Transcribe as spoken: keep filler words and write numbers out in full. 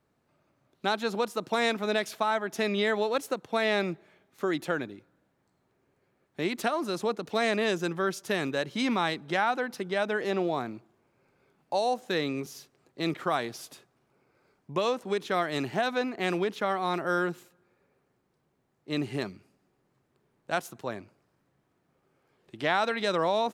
Not just what's the plan for the next five or ten years, well, what's the plan for eternity? And he tells us what the plan is in verse ten, that he might gather together in one all things in Christ, both which are in heaven and which are on earth in him. That's the plan. To gather together all